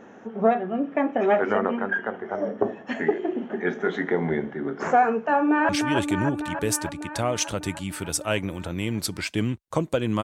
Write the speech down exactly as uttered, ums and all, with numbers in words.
Bueno, no me canta la No, no, cante, cante, cante. Sí, esto sí que es muy antiguo. Schwierig genug, die beste Digitalstrategie für das eigene Unternehmen zu bestimmen, kommt bei den